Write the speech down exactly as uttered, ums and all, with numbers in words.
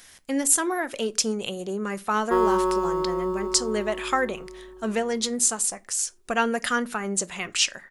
In the summer of eighteen eighty, my father left London and went to live at Harding, a village in Sussex, but on the confines of Hampshire.